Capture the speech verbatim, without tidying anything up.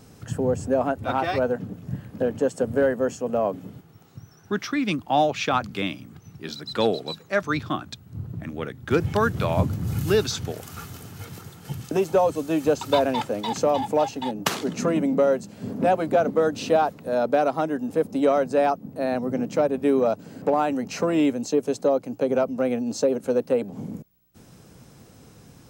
For us, they'll hunt in the okay. hot weather. They're just a very versatile dog. Retrieving all shot game is the goal of every hunt, and what a good bird dog lives for. These dogs will do just about anything. We saw them flushing and retrieving birds. Now we've got a bird shot uh, about one hundred fifty yards out, and we're going to try to do a blind retrieve and see if this dog can pick it up and bring it in and save it for the table.